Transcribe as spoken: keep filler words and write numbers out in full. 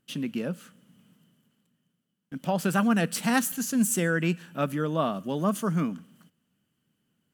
to give. And Paul says, I want to test the sincerity of your love. Well, love for whom?